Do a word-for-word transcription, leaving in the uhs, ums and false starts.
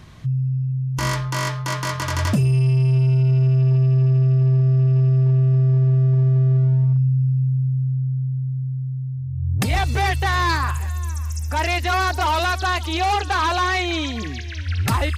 ये बेटा करे जवा तो हलाता की ओर दा हलाई भाई